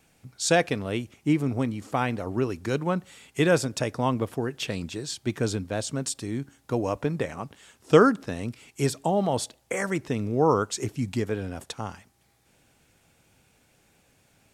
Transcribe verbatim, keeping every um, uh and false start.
Secondly, even when you find a really good one, it doesn't take long before it changes because investments do go up and down. Third thing is almost everything works if you give it enough time.